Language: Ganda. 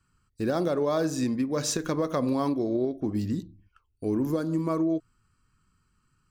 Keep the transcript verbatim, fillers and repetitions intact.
era nga lwazimbibwa Ssekabaka Mwanga owookubiri oluvannyuma lw'o